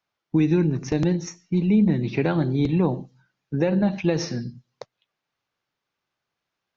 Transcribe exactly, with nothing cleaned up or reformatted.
Wid ur nettamen s tilin n kra n Yillu, ddren ɣef fell-asen.